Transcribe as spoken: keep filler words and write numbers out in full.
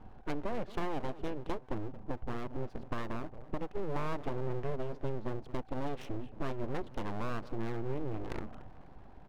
I'm very sorry they can't get them, replied Missus Bardolph, but if you lodge them and do these things on speculation, why you must get a loss in our menu now.